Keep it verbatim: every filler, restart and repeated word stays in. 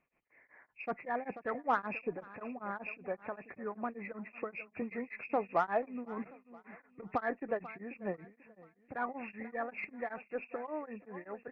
Só que ela é tão ácida, tão ácida, que ela criou uma legião de fãs. Tem gente que só vai no, no parque da Disney pra ouvir ela xingar as pessoas, entendeu?